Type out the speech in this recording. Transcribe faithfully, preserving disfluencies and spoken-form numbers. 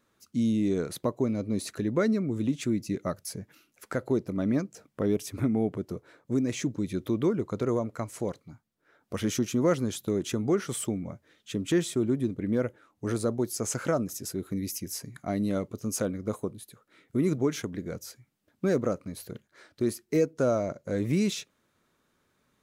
и спокойно относитесь к колебаниям, увеличиваете акции. В какой-то момент, поверьте моему опыту, вы нащупаете ту долю, которая вам комфортна. Потому что еще очень важно, что чем больше сумма, чем чаще всего люди, например, уже заботятся о сохранности своих инвестиций, а не о потенциальных доходностях. И у них больше облигаций. Ну и обратная история. То есть это вещь,